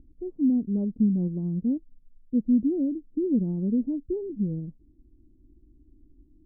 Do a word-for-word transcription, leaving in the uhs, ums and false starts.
This net loves me no longer. If he did, he would already have been here.